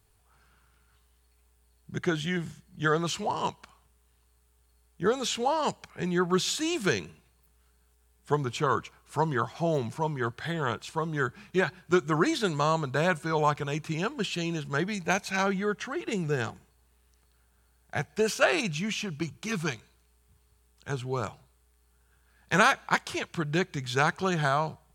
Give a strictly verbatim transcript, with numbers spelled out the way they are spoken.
Because you've, you're in the swamp. You're in the swamp and you're receiving from the church, from your home, from your parents, from your, yeah. The, the reason mom and dad feel like an A T M machine is maybe that's how you're treating them. At this age, you should be giving as well. And I, I can't predict exactly how